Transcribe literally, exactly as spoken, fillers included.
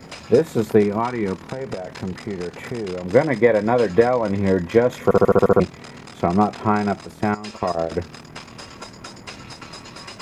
This is the audio playback computer too. I'm going to get another Dell in here just for, so I'm not tying up the sound card.